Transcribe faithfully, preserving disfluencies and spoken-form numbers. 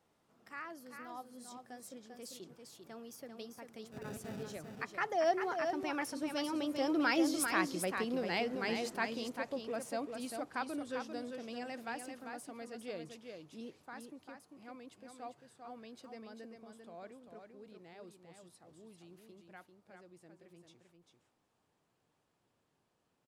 casos, casos novos, novos de câncer de, de intestino. intestino. Então, isso é então, bem isso impactante é para a nossa região. A cada ano, a, cada a campanha Março Azul vem aumentando mais destaque, vai tendo né, mais destaque entre a população, e isso acaba nos ajudando também a levar essa informação mais adiante. E faz com que realmente o pessoal aumente a demanda no consultório, procure né, os postos de saúde, enfim, para fazer o exame preventivo.